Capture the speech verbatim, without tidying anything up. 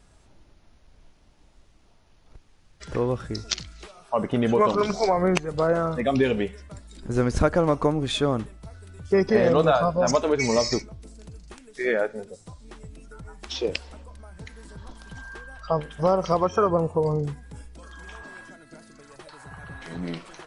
טוב אחי. אה, בקימי בוטום. זה גם דרבי. זה משחק על מקום ראשון. כן, כן. לא יודע, זה אמרת בית מול אפטוק. תראי, הייתי נתן. ש... חבל, חבל שלו במקום.